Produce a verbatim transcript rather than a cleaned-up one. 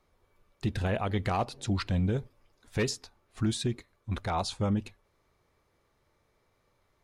Die drei Aggregatzustände fest, flüssig und gasförmig